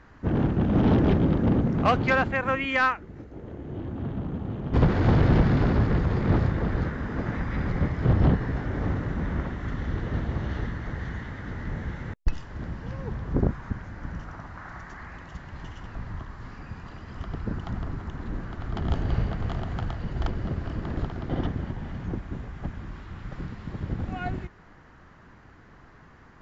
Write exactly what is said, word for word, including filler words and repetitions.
Occhio alla ferrovia!